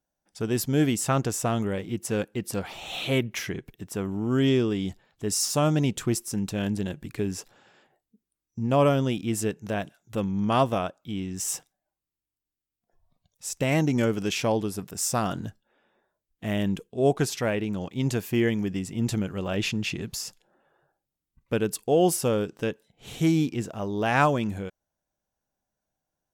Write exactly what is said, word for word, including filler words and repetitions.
So this movie, Santa Sangre, it's a it's a head trip. It's a really, there's so many twists and turns in it, because not only is it that the mother is standing over the shoulders of the son and orchestrating or interfering with his intimate relationships, but it's also that he is allowing her